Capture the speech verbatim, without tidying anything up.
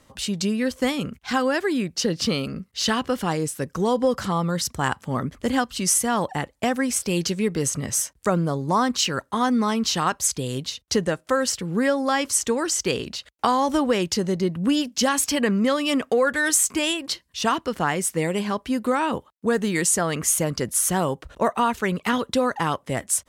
You do your thing, however you cha-ching. Shopify is the global commerce platform that helps you sell at every stage of your business. From the launch your online shop stage to the first real-life store stage, all the way to the did we just hit a million orders stage. Shopify's there to help you grow. Whether you're selling scented soap or offering outdoor outfits,